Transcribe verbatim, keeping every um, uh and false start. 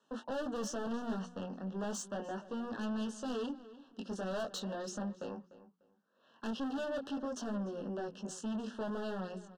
Of all this I know nothing, and less than nothing I may say, because I ought to know something. I can hear what people tell me, and I can see before my eyes